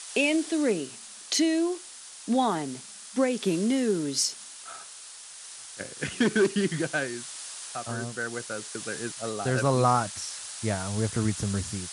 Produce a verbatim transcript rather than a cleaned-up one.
In three, two, one, breaking news. Okay. You guys, hoppers, um, bear with us because there is a lot. There's a lot. Yeah, we have to read some receipts.